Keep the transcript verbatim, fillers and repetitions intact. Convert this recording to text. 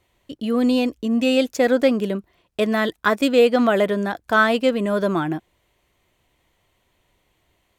Union ഇന്ത്യയിൽ ചെറുതെങ്കിലും എന്നാൽ അതിവേഗം വളരുന്ന കായിക വിനോദമാണ്.